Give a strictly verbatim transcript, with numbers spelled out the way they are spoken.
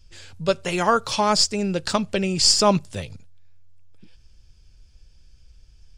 but they are costing the company something.